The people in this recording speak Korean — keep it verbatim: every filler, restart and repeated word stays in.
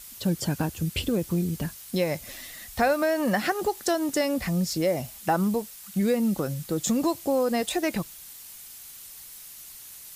절차가 좀 필요해 보입니다. 예. 다음은 한국전쟁 당시에 남북 유엔군 또 중국군의 최대 격